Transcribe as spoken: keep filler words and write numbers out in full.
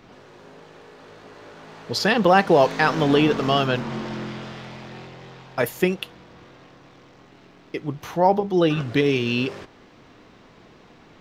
Well, Sam Blacklock out in the lead at the moment. I think it would probably be